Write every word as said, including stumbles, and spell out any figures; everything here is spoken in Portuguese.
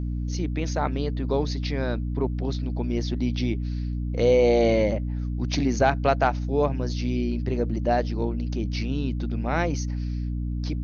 esse pensamento, igual você tinha proposto no começo ali, de é, utilizar plataformas de empregabilidade igual o LinkedIn e tudo mais, que